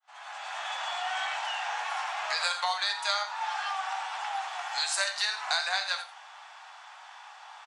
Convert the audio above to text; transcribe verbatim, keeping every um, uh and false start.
إذا باوليتا يسجل الهدف.